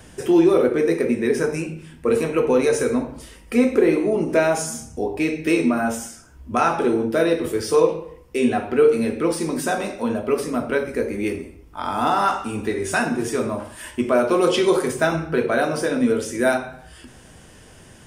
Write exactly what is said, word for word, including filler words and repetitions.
Estudio de repente que te interesa a ti, por ejemplo, podría ser, ¿no? ¿Qué preguntas o qué temas va a preguntar el profesor en, la, en el próximo examen o en la próxima práctica que viene? Ah, interesante, ¿sí o no? Y para todos los chicos que están preparándose en la universidad,